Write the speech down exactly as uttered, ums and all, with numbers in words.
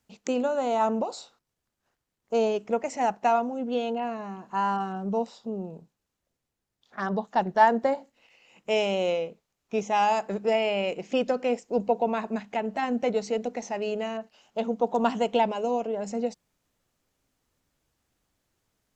estilo de ambos. Eh, creo que se adaptaba muy bien a, a ambos, mm, a ambos cantantes. Eh, quizá eh, Fito, que es un poco más, más cantante, yo siento que Sabina es un poco más declamador, y a veces yo